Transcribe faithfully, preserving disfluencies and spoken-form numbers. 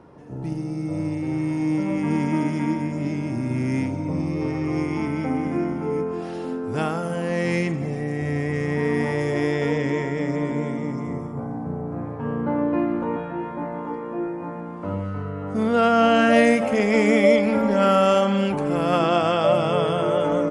Thy kingdom come.